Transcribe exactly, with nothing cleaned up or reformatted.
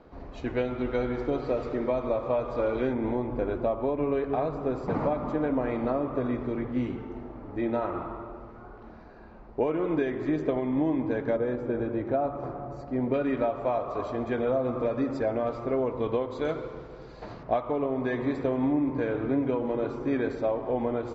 Și pentru că Hristos s-a schimbat la față în muntele Taborului, astăzi se fac cele mai înalte liturghii din an. Oriunde există un munte care este dedicat schimbării la față și în general în tradiția noastră ortodoxă, acolo unde există un munte lângă o mănăstire sau o mănăstire